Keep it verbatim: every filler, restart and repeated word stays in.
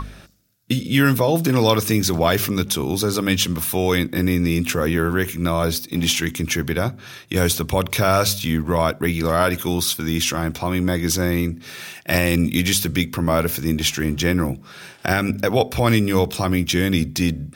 You're involved in a lot of things away from the tools. As I mentioned before and in, in the intro, you're a recognised industry contributor. You host a podcast, you write regular articles for the Australian Plumbing Magazine, and you're just a big promoter for the industry in general. Um, at what point in your plumbing journey did